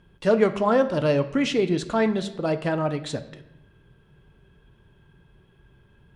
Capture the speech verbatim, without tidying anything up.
Tell your client that I appreciate his kindness, but I cannot accept it.